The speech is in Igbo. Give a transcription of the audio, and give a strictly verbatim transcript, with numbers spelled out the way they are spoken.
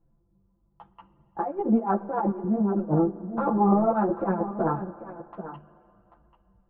Anyị dị asaa n'ezinụlọ m, abụ m nwa nke asaa.